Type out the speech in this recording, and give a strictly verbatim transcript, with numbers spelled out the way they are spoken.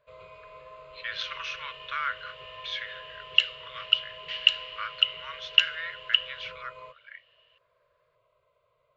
He social tag psychology at Monastery Peninsula College.